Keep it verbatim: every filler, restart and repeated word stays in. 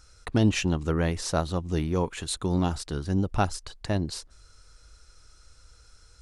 mention of the race as of the Yorkshire Schoolmasters in the past tense.